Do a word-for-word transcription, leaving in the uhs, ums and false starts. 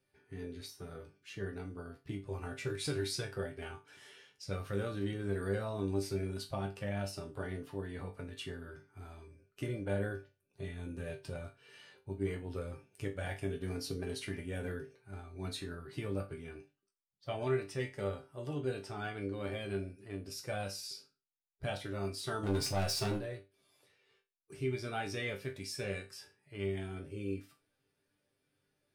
and just the sheer number of people in our church that are sick right now. So for those of you that are ill and listening to this podcast, I'm praying for you, hoping that you're um, getting better and that uh, we'll be able to get back into doing some ministry together uh, once you're healed up again. So I wanted to take a, a little bit of time and go ahead and, and discuss Pastor Don's sermon this last Sunday. He was in Isaiah fifty-six, and he